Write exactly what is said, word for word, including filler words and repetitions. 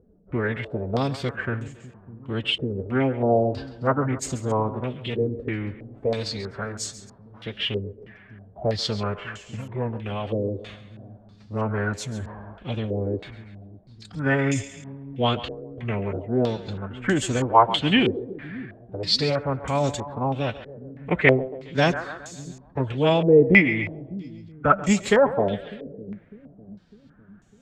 who are interested in nonfiction, who are interested in the real world, rubber meets the road. They don't get into fantasy or science fiction quite so much. They don't go into novels, romance, or otherwise. They want to know what is real and what is true, so they watch the news. And they stay up on politics and all that. Okay, that as well may be, but be careful